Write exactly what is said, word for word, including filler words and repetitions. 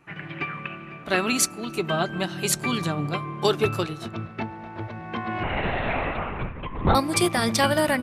Primary school के बाद मैं हाई स्कूल जाऊंगा और फिर कॉलेज। अब मुझे दाल चावल और